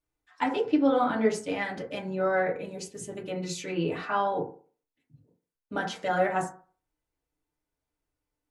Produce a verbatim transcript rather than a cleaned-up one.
I think people don't understand in your in your specific industry how much failure has